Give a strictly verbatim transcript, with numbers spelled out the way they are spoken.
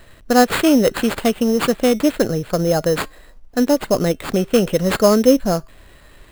But I've seen that she's taking this affair differently from the others, and that's what makes me think it has gone deeper.